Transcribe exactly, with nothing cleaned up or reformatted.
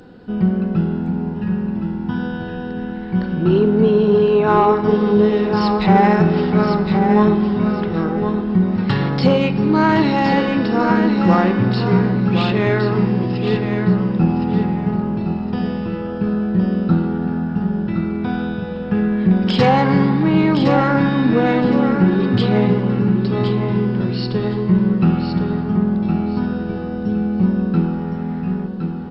Meet me on this path of wonder. Take my hand, I'd like to share with you. Can we learn when we can't understand?